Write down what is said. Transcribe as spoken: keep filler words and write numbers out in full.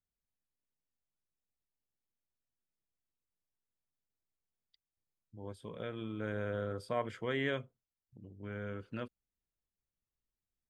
هو سؤال آه، صعب شوية وفي نفس